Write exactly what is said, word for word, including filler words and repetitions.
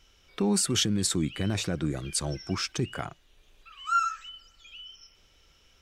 Tu słyszymy Sójkę naśladującą Puszczyka.